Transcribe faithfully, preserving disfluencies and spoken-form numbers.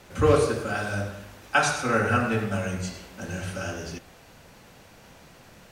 approached the father, asked for her hand in marriage, and her father said,